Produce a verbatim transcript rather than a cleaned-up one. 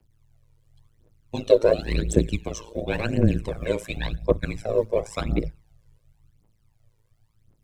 Un total de ocho equipos jugarán en el torneo final organizado por Zambia.